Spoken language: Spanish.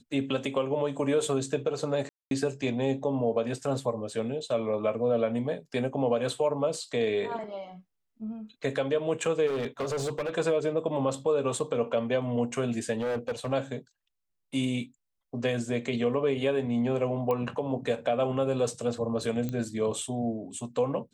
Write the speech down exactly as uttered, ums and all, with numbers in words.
Y platico algo muy curioso. Este personaje, Freezer, tiene como varias transformaciones a lo largo del anime. Tiene como varias formas que, Ah, ya, ya. Ujú. que cambia mucho de... O sea, se supone que se va haciendo como más poderoso, pero cambia mucho el diseño del personaje. Y desde que yo lo veía de niño, Dragon Ball como que a cada una de las transformaciones les dio su, su tono.